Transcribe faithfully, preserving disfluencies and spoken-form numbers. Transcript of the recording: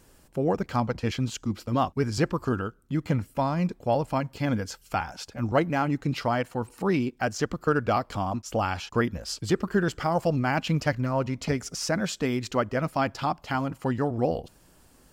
before the competition scoops them up. With ZipRecruiter, you can find qualified candidates fast. And right now you can try it for free at ZipRecruiter.com slash greatness. ZipRecruiter's powerful matching technology takes center stage to identify top talent for your roles.